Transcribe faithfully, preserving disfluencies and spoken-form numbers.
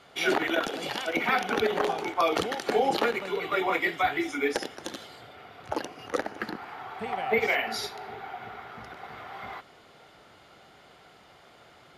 Should be left. They have to be more composed, more critical if they want to get back into this. Pires.